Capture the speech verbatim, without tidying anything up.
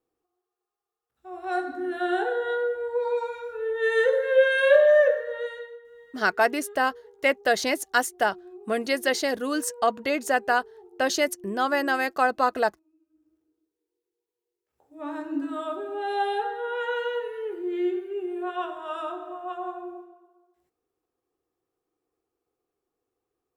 म्हाका दिसता तें तशेंच आसता म्हणजे जशे रुल्स अपडेट जाता तशेंच नवें नवें कळपाक लाग